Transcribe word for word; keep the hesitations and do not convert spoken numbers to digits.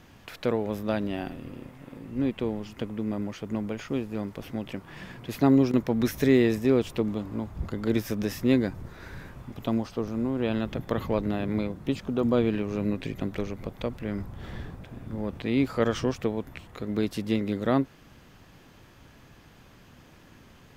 второго здания. Ну и то уже так думаю, может одно большое сделаем, посмотрим. То есть нам нужно побыстрее сделать, чтобы, ну, как говорится, до снега. Потому что уже, ну, реально так прохладно. Мы печку добавили, уже внутри там тоже подтапливаем. Вот. И хорошо, что вот как бы эти деньги грант